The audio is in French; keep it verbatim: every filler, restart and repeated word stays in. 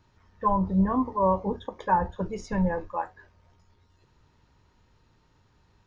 Dans de nombreux autres plats traditionnels grecs.